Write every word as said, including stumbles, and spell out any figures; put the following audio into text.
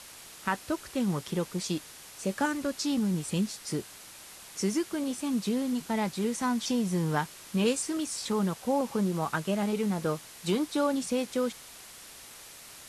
はち得点を記録し、セカンドチームに選出。続くにせんじゅうにからじゅうさんシーズンは、ネイスミス賞の候補にも挙げられるなど、順調に成長し、